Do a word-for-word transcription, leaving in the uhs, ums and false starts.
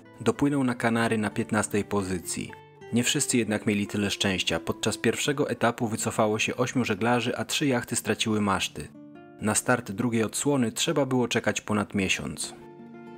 Dopłynął na Kanary na piętnastej pozycji. Nie wszyscy jednak mieli tyle szczęścia. Podczas pierwszego etapu wycofało się ośmiu żeglarzy, a trzy jachty straciły maszty. Na start drugiej odsłony trzeba było czekać ponad miesiąc.